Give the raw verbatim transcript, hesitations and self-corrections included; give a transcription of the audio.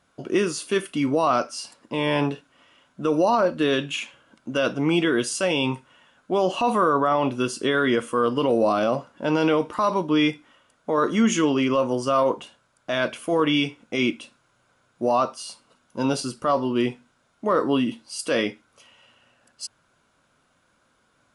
is fifty watts, and the wattage that the meter is saying will hover around this area for a little while, and then it'll probably, or it usually levels out at forty-eight watts, and this is probably where it will stay.